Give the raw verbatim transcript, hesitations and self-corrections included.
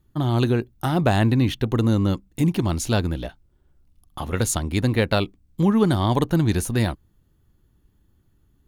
ആളുകൾ ആ ബാൻഡിനെ ഇഷ്ടപ്പെടുന്നതെന്ന് എനിക്ക് മനസ്സിലാകുന്നില്ല. അവരുടെ സംഗീതം കേട്ടാൽ മുഴുവൻ ആവർത്തന വിരസതയാണ്.